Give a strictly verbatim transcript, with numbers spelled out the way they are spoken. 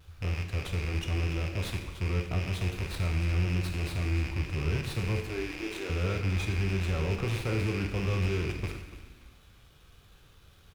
Habitat wręczony dla osób, które albo są twórcami, albo mecenasami kultury. W soboty i niedzielę będzie się wiele działo. Korzystając z dobrej pogody,